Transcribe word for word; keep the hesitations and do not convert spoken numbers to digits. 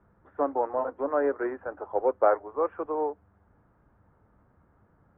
دوستان به عنوان دو نایب رئیس انتخابات برگزار شد و